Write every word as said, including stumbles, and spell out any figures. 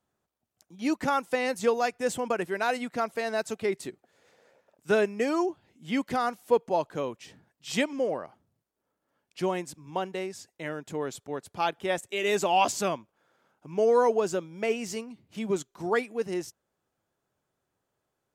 UConn fans, you'll like this one, but if you're not a UConn fan, that's okay too. The new UConn football coach, Jim Mora, joins Monday's Aaron Torres Sports Podcast. It is awesome. Mora was amazing. He was great with his